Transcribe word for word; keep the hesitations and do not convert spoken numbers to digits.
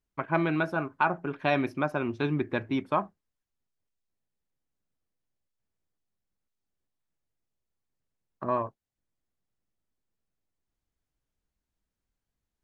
مخمن مثلا الحرف الخامس مثلا، مش لازم بالترتيب، صح؟ اه.